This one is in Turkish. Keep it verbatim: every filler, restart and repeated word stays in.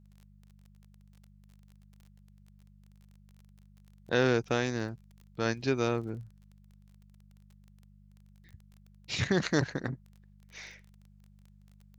Evet, aynen. Bence de abi.